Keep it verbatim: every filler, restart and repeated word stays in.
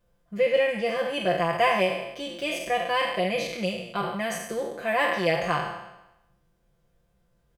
विवरण यह भी बताता है कि किस प्रकार कनिष्क ने अपना स्तूप खड़ा किया था।